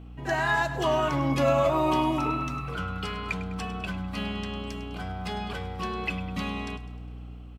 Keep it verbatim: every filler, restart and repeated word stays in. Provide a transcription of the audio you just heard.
That one go.